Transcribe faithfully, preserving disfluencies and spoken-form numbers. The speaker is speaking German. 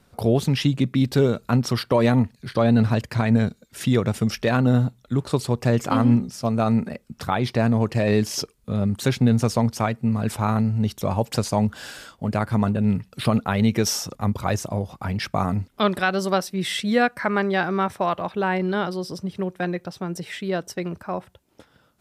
großen Skigebiete anzusteuern. Steuern dann halt keine vier oder fünf Sterne Luxushotels mhm. an, sondern drei Sterne Hotels ähm, zwischen den Saisonzeiten mal fahren, nicht zur Hauptsaison. Und da kann man dann schon einiges am Preis auch einsparen. Und gerade sowas wie Skier kann man ja immer vor Ort auch leihen, ne? Also es ist nicht notwendig, dass man sich Skier zwingend kauft.